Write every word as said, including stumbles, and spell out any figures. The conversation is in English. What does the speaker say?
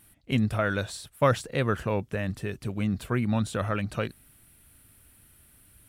in Thurles. First ever club then to, to win three Munster hurling titles.